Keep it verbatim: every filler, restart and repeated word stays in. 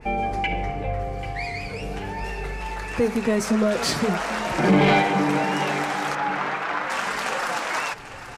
Thank you guys so much.